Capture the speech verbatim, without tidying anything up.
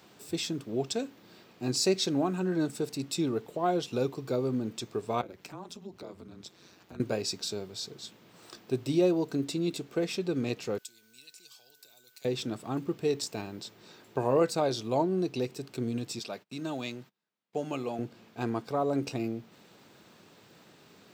efficient water, and Section one hundred fifty-two requires local government to provide accountable governance and basic services. The D A will continue to pressure the Metro to immediately halt the allocation of unprepared stands, prioritize long-neglected communities like Dinaweng, Pomalong, and Makralangkleng,